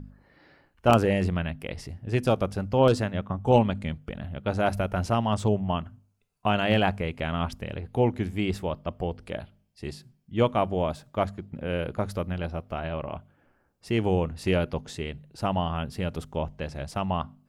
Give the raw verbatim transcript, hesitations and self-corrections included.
Tämä on se ensimmäinen keissi. Ja sitten sä otat sen toisen, joka on kolmekymppinen, joka säästää tämän saman summan aina eläkeikään asti, eli kolmekymmentäviisi vuotta putkeen. Siis joka vuosi kaksituhattaneljäsataa euroa sivuun sijoituksiin, samaan sijoituskohteeseen, sama